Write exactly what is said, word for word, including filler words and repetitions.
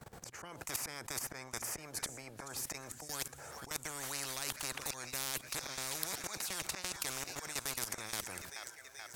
Trump-DeSantis thing that seems to be bursting forth, whether we like it or not. Uh, what's your take, and what do you think is going to happen?